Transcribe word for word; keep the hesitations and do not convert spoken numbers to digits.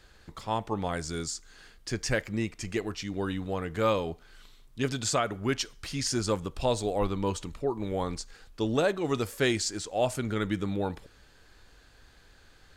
compromises to technique to get what you where you want to go. You have to decide which pieces of the puzzle are the most important ones. The leg over the face is often going to be the more important.